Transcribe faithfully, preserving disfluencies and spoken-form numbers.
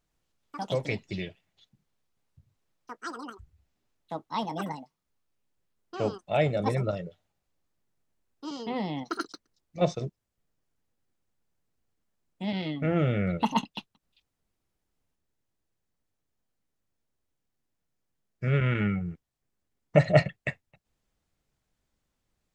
Çok etkiliyor. Çok aynen benim de aynı. Çok aynen benim de aynı. Hmm. Nasıl? Hmm. Hmm. Hmm.